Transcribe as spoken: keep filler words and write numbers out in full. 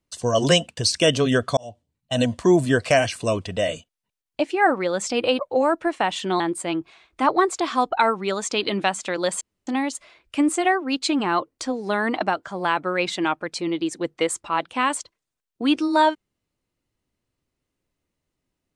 for a link to schedule your call and improve your cash flow today. If you're a real estate agent or professional financing that wants to help our real estate investor listeners, consider reaching out to learn about collaboration opportunities with this podcast. We'd love